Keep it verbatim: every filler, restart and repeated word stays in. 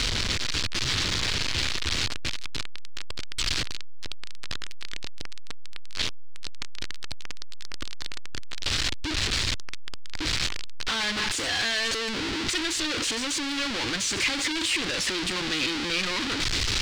呃，这个是其实是因为我们是开车去的，所以就没没有